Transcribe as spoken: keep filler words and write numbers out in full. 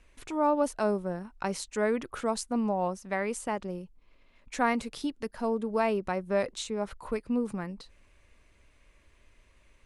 After all was over, I strode across the moors very sadly, trying to keep the cold away by virtue of quick movement.